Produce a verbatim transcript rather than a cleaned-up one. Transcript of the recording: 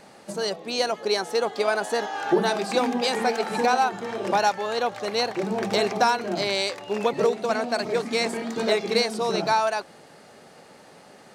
Se despide a los crianceros que van a hacer una misión bien sacrificada para poder obtener el tan eh, un buen producto para nuestra región, que es el queso de cabra.